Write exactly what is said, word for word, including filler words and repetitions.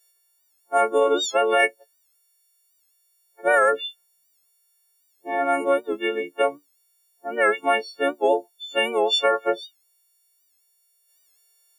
I'll go to select pairs, and I'm going to delete them. And there's my simple single surface.